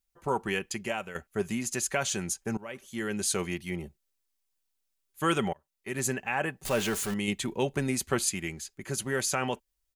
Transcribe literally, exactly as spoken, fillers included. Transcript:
appropriate to gather for these discussions than right here in the Soviet Union. Furthermore, it is an added pleasure for me to open these proceedings because we are simultaneously